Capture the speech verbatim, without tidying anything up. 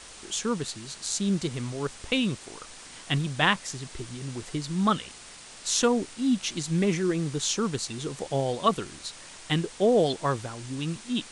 services seem to him worth paying for, and he backs his opinion with his money. So each is measuring the services of all others, and all are valuing each.